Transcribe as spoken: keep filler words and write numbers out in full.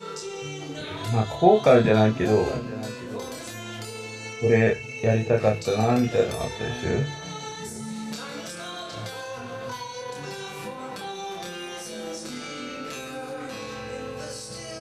まあ後悔じゃないけど、これやりたかったなみたいなのがあったりする？